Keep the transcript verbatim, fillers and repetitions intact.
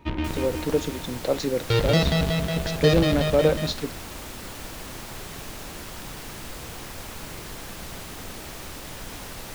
Les obertures horitzontals i verticals expressen una clara estructura.